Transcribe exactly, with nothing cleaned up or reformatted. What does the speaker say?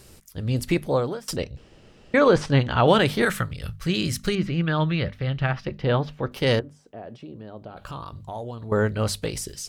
It means people are listening. If you're listening, I want to hear from you. Please, please email me at fantastic tales for kids at gmail dot com. All one word, no spaces.